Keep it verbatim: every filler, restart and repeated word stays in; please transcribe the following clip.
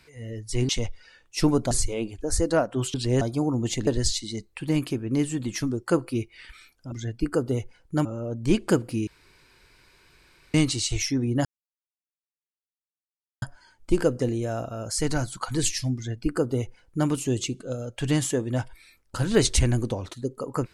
제체 춤부터 세게 세다 도스제 영으로 붙이게 시제 투den케 베네주디 춤베 급기 아버지 디급데 남 디급기 렌치 셰슈비나 디급들이야 세다 주 카드스 춤부제 디급데 넘버즈치 투덴스웨비나 카드스 체는 것도 알트